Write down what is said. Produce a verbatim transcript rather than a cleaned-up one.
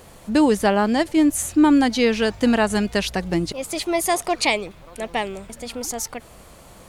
były zalane, więc mam nadzieję, że tym razem też tak będzie. Jesteśmy zaskoczeni, na pewno. Jesteśmy zaskoczeni.